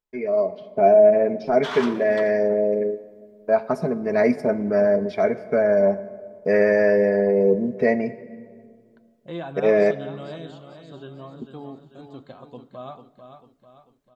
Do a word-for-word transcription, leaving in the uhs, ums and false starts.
اه فمش عارف ال- آه، حسن بن الهيثم، آه، مش عارف، آه، آه، مين تاني. اي انا اقصد انه ايش، اقصد انه انتوا انتوا كاطباء